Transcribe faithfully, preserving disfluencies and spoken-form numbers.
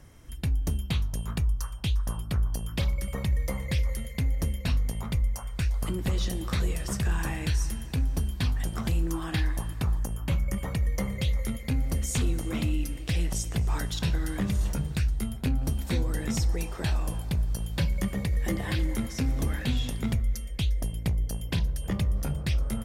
Envision clear skies and clean water. See rain kiss the parched earth. Forests regrow and animals flourish.